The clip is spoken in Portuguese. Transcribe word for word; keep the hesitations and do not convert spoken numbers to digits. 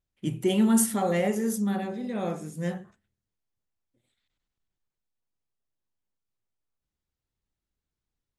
E tem umas falésias maravilhosas, né?